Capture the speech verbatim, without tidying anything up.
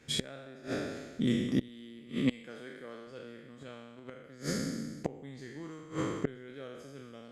y, y en caso de que vaya a salir, no sea un lugar que es un poco inseguro, prefiero llevar este celular